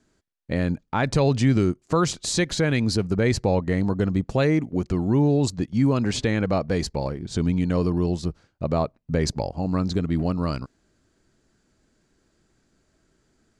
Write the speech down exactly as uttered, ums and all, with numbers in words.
And I told you the first six innings of the baseball game are going to be played with the rules that you understand about baseball, assuming you know the rules about baseball. Home run's going to be one run.